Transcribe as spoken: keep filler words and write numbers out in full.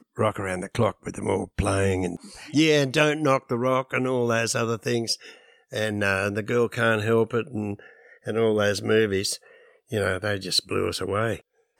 Rock Around the Clock with them all playing and, yeah, Don't Knock the Rock and all those other things. And uh, The Girl Can't Help It and, and all those movies, you know, they just blew us away.